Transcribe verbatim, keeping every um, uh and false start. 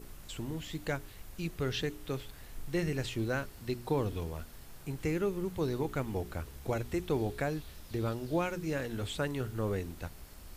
su música y proyectos desde la ciudad de Córdoba. Integró el grupo de Boca en Boca, cuarteto vocal de vanguardia en los años noventa.